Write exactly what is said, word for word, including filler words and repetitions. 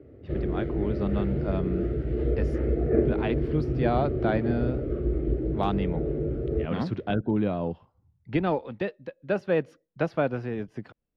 Nicht mit dem Alkohol, sondern ähm, es beeinflusst ja deine Wahrnehmung. Ja, aber ja? Das tut Alkohol ja auch. Genau, und de, de, das wäre jetzt, das war das jetzt